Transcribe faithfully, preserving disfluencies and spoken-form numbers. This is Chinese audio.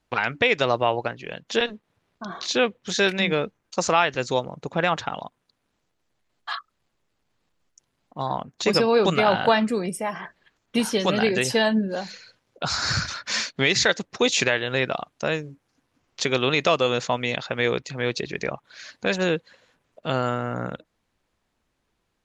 完备的了吧？我感觉这啊，这不是那嗯，个特斯拉也在做吗？都快量产了啊，这个我觉得我有必要不难关注一下机器人的这个不难这圈子。没事儿，它不会取代人类的，但这个伦理道德的方面还没有还没有解决掉。但是，嗯、